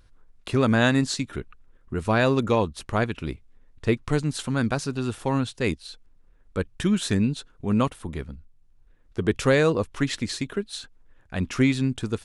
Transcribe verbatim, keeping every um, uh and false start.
kill a man in secret, revile the gods privately, take presents from ambassadors of foreign states. But two sins were not forgiven: the betrayal of priestly secrets and treason to the